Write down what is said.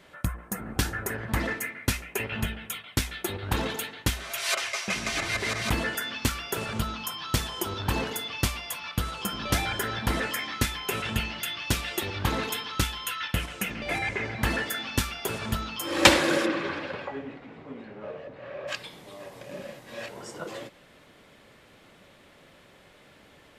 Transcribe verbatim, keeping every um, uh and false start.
스타트.